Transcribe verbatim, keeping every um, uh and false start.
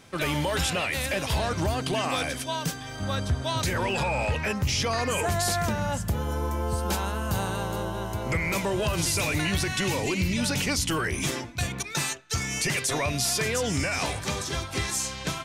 Saturday, March ninth at Hard Rock Live. Daryl Hall and John Oates. The number one selling music duo in music history. Tickets are on sale now.